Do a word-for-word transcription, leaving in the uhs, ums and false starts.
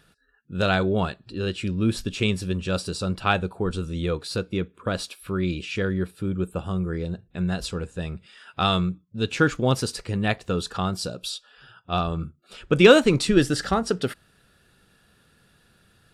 that I want, that you loose the chains of injustice, untie the cords of the yoke, set the oppressed free, share your food with the hungry, and, and that sort of thing. Um, the church wants us to connect those concepts. Um, but the other thing, too, is this concept of